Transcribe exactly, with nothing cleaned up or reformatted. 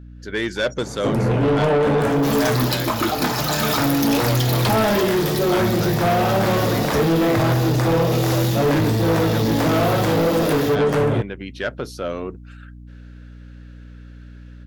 today's episode. So at the end of each episode,